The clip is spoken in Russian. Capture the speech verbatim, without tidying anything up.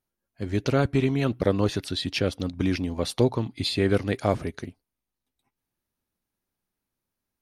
Ветра перемен проносятся сейчас над Ближним Востоком и Северной Африкой.